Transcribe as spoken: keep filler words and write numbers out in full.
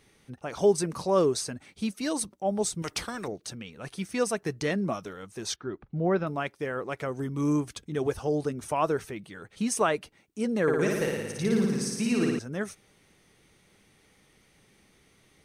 like holds him close, and he feels almost maternal to me. Like he feels like the den mother of this group more than like they're like a removed, you know, withholding father figure. He's like in there with it, dealing with his feelings, and they're